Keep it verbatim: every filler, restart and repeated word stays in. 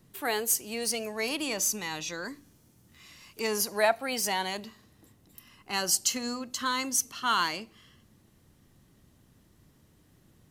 Difference using radius measure is represented as two times pi